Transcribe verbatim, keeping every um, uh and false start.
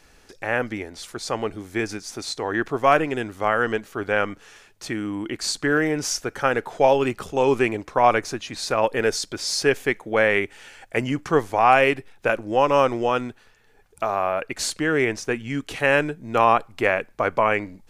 ambience for someone who visits the store. You're providing an environment for them to experience the kind of quality clothing and products that you sell in a specific way, and you provide that one-on-one uh, experience that you cannot get by buying